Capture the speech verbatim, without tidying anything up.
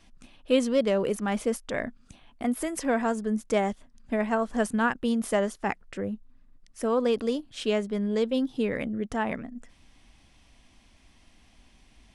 His widow is my sister, and since her husband's death, her health has not been satisfactory. So lately, she has been living here in retirement.